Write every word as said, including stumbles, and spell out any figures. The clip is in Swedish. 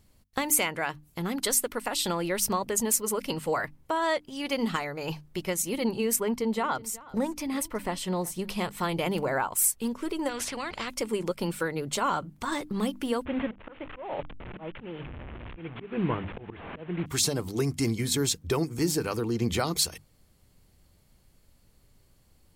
I'm Sandra, and I'm just the professional your small business was looking for. But you didn't hire me because you didn't use LinkedIn Jobs. LinkedIn has professionals you can't find anywhere else, including those who aren't actively looking for a new job, but might be open to the perfect role, like me. In a given month, over seventy percent of LinkedIn users don't visit other leading job sites.